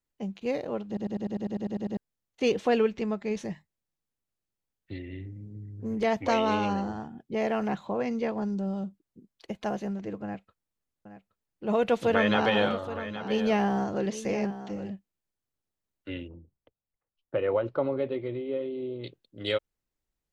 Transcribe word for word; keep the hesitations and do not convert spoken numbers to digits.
¿En qué orden? Sí, fue el último que hice. Mm, Ya Bueno, estaba, ya era una joven ya cuando estaba haciendo tiro con arco. con arco. Los otros fueron buena, más Los otros pero, fueron más niña, adolescente. mm, pero igual como que te quería ir